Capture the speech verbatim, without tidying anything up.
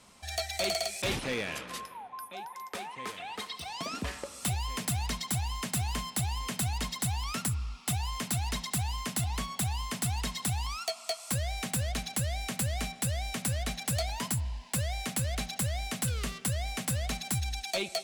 A K N A K N A